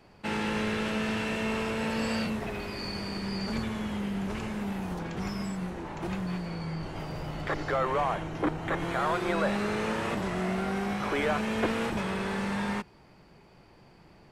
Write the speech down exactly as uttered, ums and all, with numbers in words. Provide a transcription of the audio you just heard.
Go right. Car on your left. Clear.